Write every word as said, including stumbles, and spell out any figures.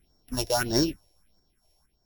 ने कहा नहीं,